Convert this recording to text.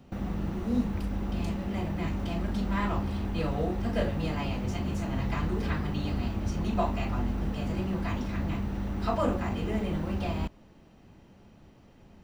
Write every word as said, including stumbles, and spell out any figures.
แกไม่เป็นไรนะแกไม่ต้องคิดมากหรอกเดี๋ยวถ้าเกิดมันมีอะไรอ่ะเดี๋ยวฉันเห็นสถานการณ์รู้ทางมันดียังไงเดี๋ยวฉันรีบบอกแกก่อนเลยเพื่อแกจะได้มีโอกาสอีกครั้งไงเขาเปิดโอกาสเรื่อยๆเลยนะเว้ยแก